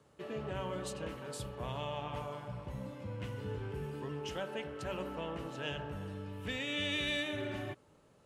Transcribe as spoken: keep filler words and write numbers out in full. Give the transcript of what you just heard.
Sleeping hours take us far from traffic, telephones, and fear.